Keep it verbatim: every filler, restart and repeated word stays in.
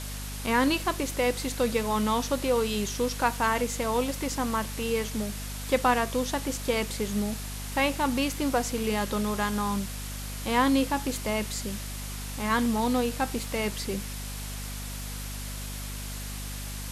Εάν είχα πιστέψει στο γεγονός ότι ο Ιησούς καθάρισε όλες τις αμαρτίες μου και παρατούσα τις σκέψεις μου, θα είχα μπει στην Βασιλεία των Ουρανών. Εάν είχα πιστέψει, εάν μόνο είχα πιστέψει.